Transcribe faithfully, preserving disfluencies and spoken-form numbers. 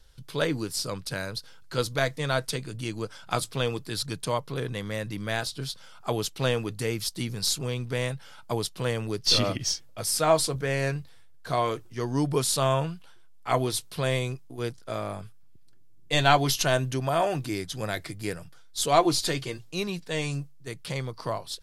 play with sometimes, because back then I'd take a gig with, I was playing with this guitar player named Andy Masters. I was playing with Dave Stevens Swing Band. I was playing with uh, a salsa band called Yoruba Song. I was playing with, uh, and I was trying to do my own gigs when I could get them. So I was taking anything that came across.